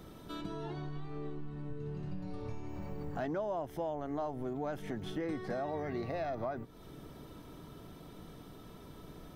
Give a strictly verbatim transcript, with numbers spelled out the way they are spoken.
I know I'll fall in love with Western states. I already have. I've